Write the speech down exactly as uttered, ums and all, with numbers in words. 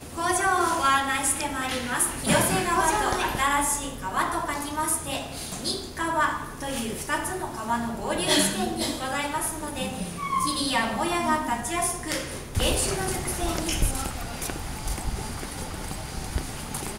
工場をご案内してまいります。広瀬川と新しい川と書きまして日川というふたつの川の合流地点にございますので、霧やもやが立ちやすく原酒の熟成に